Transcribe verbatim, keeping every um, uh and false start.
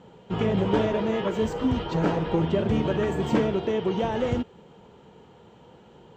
Que no muera me vas a escuchar, porque arriba desde el cielo te voy a alentar.